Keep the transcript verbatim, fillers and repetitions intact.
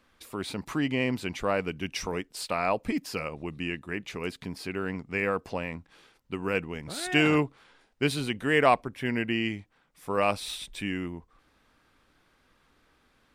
for some pre-games and try the Detroit-style pizza would be a great choice considering they are playing the Red Wings. Oh, yeah. Stu, this is a great opportunity for us to